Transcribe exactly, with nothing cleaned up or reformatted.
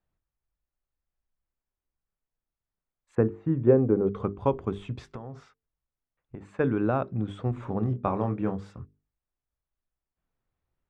Celles-ci viennent de notre propre substance et celles-là nous sont fournies par l'ambiance.